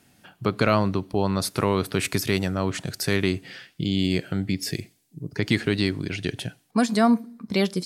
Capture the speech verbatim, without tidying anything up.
бэкграунду по настрою с точки зрения научных целей и амбиций? Вот каких людей вы ждете? Мы ждем прежде